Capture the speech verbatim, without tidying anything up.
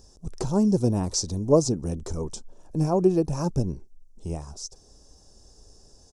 "What kind of an accident was it, Redcoat, and how did it happen?" he asked.